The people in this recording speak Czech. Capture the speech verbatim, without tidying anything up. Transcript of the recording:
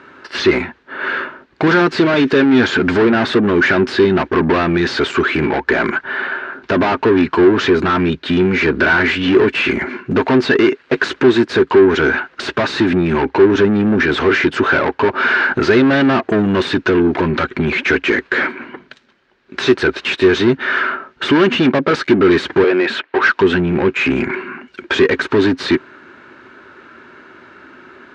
tři. Kuřáci mají téměř dvojnásobnou šanci na problémy se suchým okem. Tabákový kouř je známý tím, že dráždí oči. Dokonce i expozice kouře z pasivního kouření může zhoršit suché oko, zejména u nositelů kontaktních čoček. třicet čtyři. Sluneční paprsky byly spojeny s poškozením očí. Při expozici